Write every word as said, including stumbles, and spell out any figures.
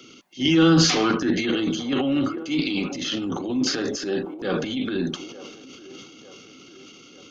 Hier sollte die Regierung die ethischen Grundsätze der Bibel